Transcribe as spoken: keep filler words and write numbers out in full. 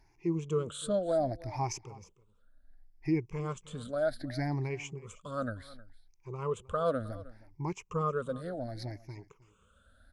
He was doing so well at the hospital. He had passed his last examination with honors, and I was proud of him, much prouder than he was, I think.